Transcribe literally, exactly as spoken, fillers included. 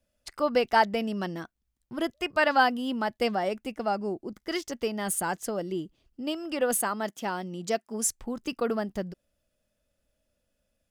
ಮೆಚ್ಕೋಬೇಕಾದ್ದೇ ನಿಮ್ಮನ್ನ! ವೃತ್ತಿಪರವಾಗಿ ಮತ್ತೆ ವೈಯಕ್ತಿಕವಾಗೂ ಉತ್ಕೃಷ್ಟತೆನ ಸಾಧ್ಸೋವಲ್ಲಿ ನಿಮ್ಗಿರೋ ಸಾಮರ್ಥ್ಯ ನಿಜಕ್ಕೂ ಸ್ಫೂರ್ತಿ ಕೊಡೋಂಥದ್ದು.